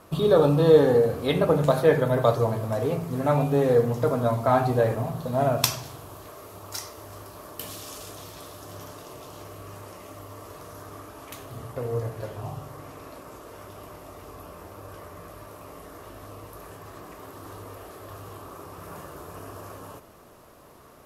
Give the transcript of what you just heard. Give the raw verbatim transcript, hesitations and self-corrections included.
கீழே வந்து எண்ணெய் கொஞ்சம் பச்சை இருக்கிற மாதிரி பார்த்துக்கோங்க இந்த மாதிரி, இல்லைன்னா வந்து முட்டை கொஞ்சம் காஞ்சி இதாகிடும். அதனால் முட்டை ஊற எடுத்துடணும்.